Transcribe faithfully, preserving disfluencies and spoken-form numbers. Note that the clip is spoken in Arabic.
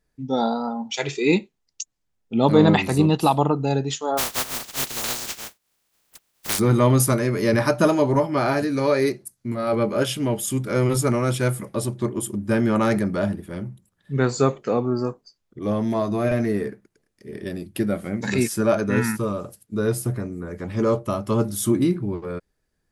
ب- مش عارف ايه، اللي هو بقينا اه محتاجين نطلع بالظبط. بره الدايره دي شويه. بالظبط اللي هو مثلا ايه، يعني حتى لما بروح مع اهلي اللي هو ايه ما ببقاش مبسوط قوي مثلا وانا شايف رقاصه بترقص قدامي وانا قاعد جنب اهلي، فاهم؟ بالظبط، اه بالظبط. اللي هو الموضوع يعني يعني كده فاهم. سخيف. بس لا ده امم. يسطا ده يسطا كان كان حلو قوي بتاع طه الدسوقي